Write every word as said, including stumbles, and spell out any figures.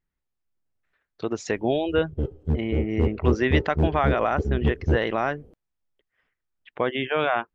toda segunda. E inclusive tá com vaga lá, se um dia quiser ir lá, a gente pode ir jogar.